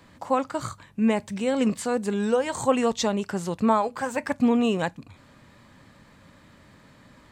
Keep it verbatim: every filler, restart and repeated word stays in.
כל כך מאתגר למצוא את זה, לא יכול להיות שאני כזאת. מה, הוא כזה קטנוני. את...